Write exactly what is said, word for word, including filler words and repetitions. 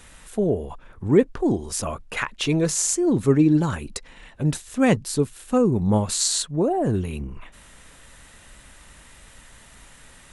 For ripples are catching a silvery light, and threads of foam are swirling.